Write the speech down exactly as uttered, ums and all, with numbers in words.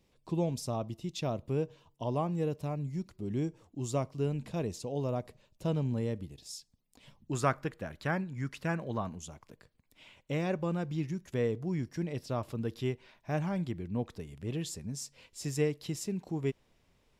Coulomb sabiti çarpı alan yaratan yük bölü uzaklığın karesi olarak tanımlayabiliriz. Uzaklık derken yükten olan uzaklık. Eğer bana bir yük ve bu yükün etrafındaki herhangi bir noktayı verirseniz size kesin kuvvet